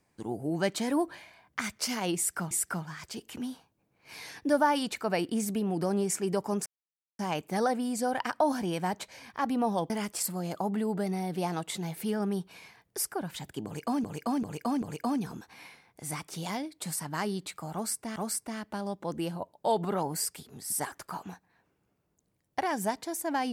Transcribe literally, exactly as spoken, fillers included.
druhú večeru a čaj s, ko- s koláčikmi. Do vajíčkovej izby mu doniesli dokonca aj televízor a ohrievač, aby mohol hrať svoje obľúbené vianočné filmy. Skoro všetky boli oň, boli oň, boli oň, boli o ňom. Zatiaľ, čo sa vajíčko roztá, roztápalo pod jeho obrovským zadkom. Raz za čas sa vajíčko